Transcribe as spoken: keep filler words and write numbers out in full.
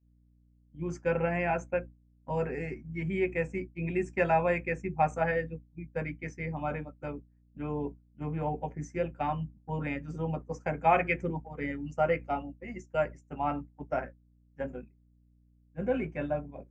Use कर रहे हैं आज तक। और ए, यही एक ऐसी इंग्लिश के अलावा एक ऐसी भाषा है जो पूरी तरीके से हमारे मतलब जो जो भी ऑ ऑफ़िशियल काम हो रहे हैं, जो जो मतलब सरकार के थ्रू हो रहे हैं, उन सारे कामों पे इसका इस्तेमाल होता है जनरली। जनरली क्या लगभग